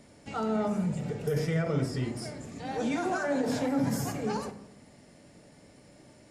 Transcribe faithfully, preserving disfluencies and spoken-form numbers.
Um, the Shamu seats. You were in the Shamu seats.